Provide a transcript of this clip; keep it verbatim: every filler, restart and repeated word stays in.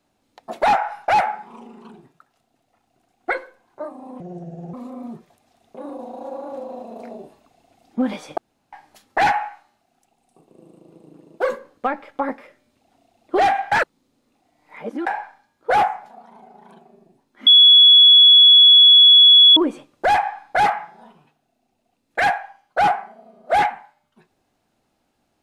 What is it? Bark, bark. Who is it?